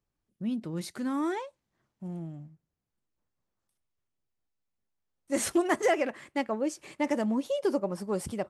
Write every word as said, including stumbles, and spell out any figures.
ミント美味しくない？うん。で、そんなんじゃけど、なんか美味しい。なんかさ、モヒートとかもすごい好きだ